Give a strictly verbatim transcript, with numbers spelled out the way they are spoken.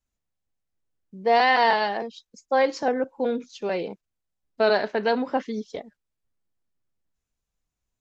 ده ش- ستايل شارلوك هومز شوية. ف- فدمه خفيف يعني.